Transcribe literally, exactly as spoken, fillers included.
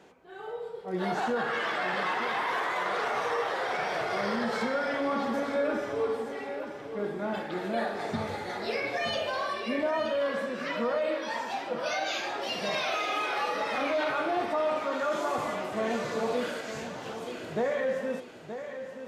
Are you sure? Are you sure you want to do this? Good night. Good night. You're great. You know, there's this great. I'm gonna, I'm gonna call for no talking, okay? So there is this. There is.